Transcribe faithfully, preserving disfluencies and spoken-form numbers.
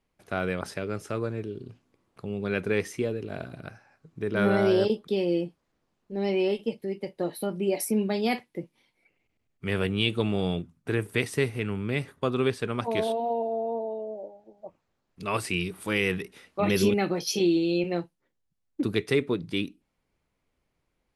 Estaba demasiado cansado con el, como con la travesía de la, de No me la, digáis que, no me digáis que estuviste todos esos días sin bañarte. me bañé como tres veces en un mes, cuatro veces, no más que eso. Oh, No, sí, fue, de- me du- cochino, cochino. ¿tú cachai? Pues,